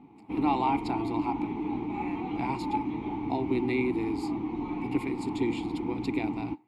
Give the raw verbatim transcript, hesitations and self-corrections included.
In our lifetimes it'll happen. It has to. All we need is the different institutions to work together.